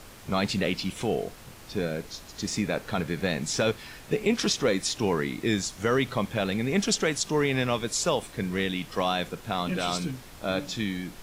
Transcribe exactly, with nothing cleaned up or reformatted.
nineteen eighty-four to, to see that kind of event. So the interest rate story is very compelling, and the interest rate story in and of itself can really drive the pound down uh, to